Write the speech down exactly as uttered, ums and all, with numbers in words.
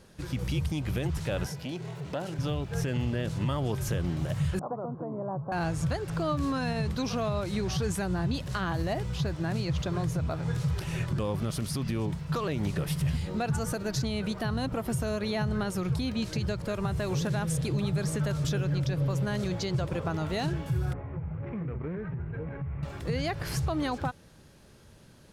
Taki piknik wędkarski, bardzo cenne, mało cenne. Zakończenie lata z wędką, dużo już za nami, ale przed nami jeszcze moc zabawy. Bo w naszym studiu kolejni goście. Bardzo serdecznie witamy. Profesor Jan Mazurkiewicz i doktor Mateusz Rawski, Uniwersytet Przyrodniczy w Poznaniu. Dzień dobry panowie. Dzień dobry. Jak wspomniał pan,